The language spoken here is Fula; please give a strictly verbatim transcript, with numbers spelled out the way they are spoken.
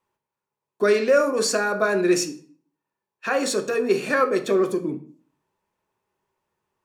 koye lewru Saban resi hay so tawi hewɓe coloto ɗum